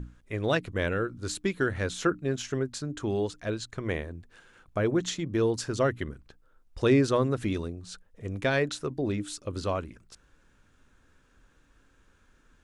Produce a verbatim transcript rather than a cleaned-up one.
In like manner, the speaker has certain instruments and tools at his command by which he builds his argument, plays on the feelings, and guides the beliefs of his audience.